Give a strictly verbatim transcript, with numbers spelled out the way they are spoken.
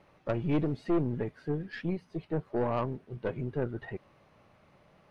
Bei jedem Szenenwechsel schließt sich der Vorhang und dahinter wird hell.